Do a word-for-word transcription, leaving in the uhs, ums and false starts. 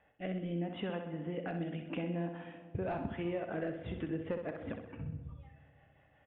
Elle est naturalisée américaine peu après à la suite de cette action.